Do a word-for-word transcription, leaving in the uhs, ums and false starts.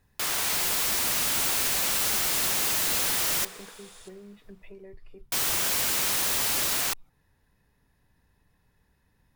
Increased range and payload capability.